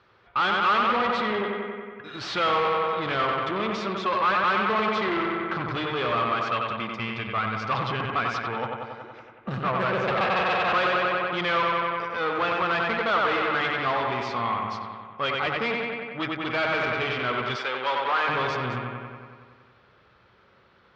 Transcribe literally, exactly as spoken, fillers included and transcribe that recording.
I'm, I'm going to, so, you know, doing some, so I, I'm going to completely allow myself to be tainted by nostalgia in high school. All that stuff. But, you know, uh, when, when I think about rate ranking all of these songs, like, I think with, without hesitation, I would just say, well, Brian Wilson is